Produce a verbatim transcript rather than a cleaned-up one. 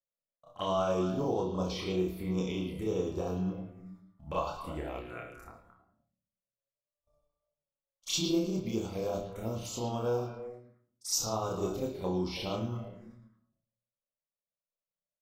aile olma şerefini elde eden bahtiyarlar. Çileli bir hayattan sonra saadete kavuşan